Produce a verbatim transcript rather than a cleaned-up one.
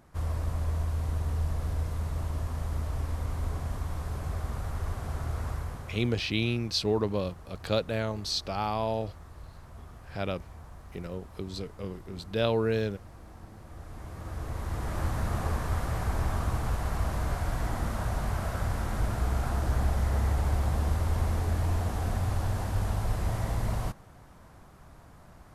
He machined sort of a, a cut down style. Had a, you know, it was a, a it was Delrin.